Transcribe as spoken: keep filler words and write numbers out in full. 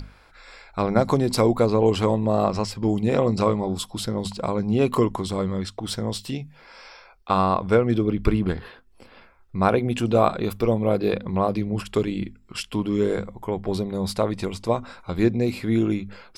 Ale nakoniec sa ukázalo, že on má za sebou nielen zaujímavú skúsenosť, ale niekoľko zaujímavých skúseností a veľmi dobrý príbeh. Marek Mičuda je v prvom rade mladý muž, ktorý študuje okolo pozemného staviteľstva a v jednej chvíli